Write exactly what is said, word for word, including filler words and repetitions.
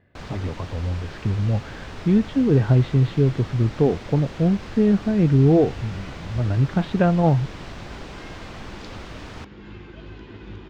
作業かと思うんですけれども、YouTube で配信しようとすると、この音声ファイルを、まあ、何かしらの